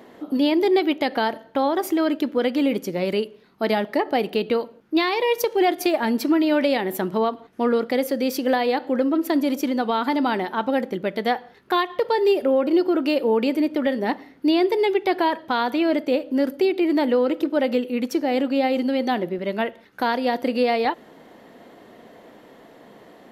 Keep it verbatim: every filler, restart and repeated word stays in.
നിയന്ത്രണം വിട്ട car Taurus ലോറിക്ക് പുറകിലിടിച്ചു കയറി. ഒരാൾക്ക് പരിക്കേറ്റു. ഞായറാഴ്ച പുലർച്ചെ അഞ്ചു മണിയോടെയാണ് സംഭവം. മുള്ളൂർക്കര സ്വദേശികളായ കുടുംബം സഞ്ചരിച്ചിരുന്ന വാഹനമാണ് അപകടത്തിൽപ്പെട്ടത്. കാട്ടുപന്നി റോഡിനു കുറുകെ ഓടിയതിനെ തുടർന്ന് നിയന്ത്രണം വിട്ട കാർ പാതയോരത്തെ നിർത്തിയിട്ടിരുന്ന ലോറിക്ക് പുറകിൽ ഇടിച്ചു കയറുകയായിരുന്നുവെന്നാണ് വിവരങ്ങൾ. കാർ യാത്രികയായ